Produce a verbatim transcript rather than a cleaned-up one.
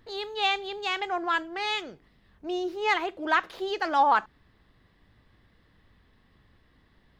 ยิ้มแย้มยิ้มแย้มเป็นวันๆแม่งมีเหี้ยอะไรให้กูรับขี้ตลอด